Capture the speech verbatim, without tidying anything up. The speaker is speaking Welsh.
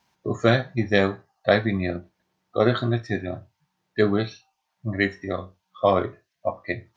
Bwffe, iddew, daufiniog, goruwch yn naturiol, dywyll, enghreifftiol, choed, hopcyn